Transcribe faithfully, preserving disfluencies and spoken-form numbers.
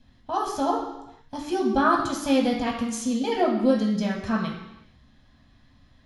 Also, I feel bound to say that I can see little good in their coming.